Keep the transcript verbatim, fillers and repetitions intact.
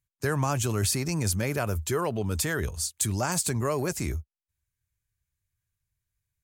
Their modular seating is made out of durable materials to last and grow with you.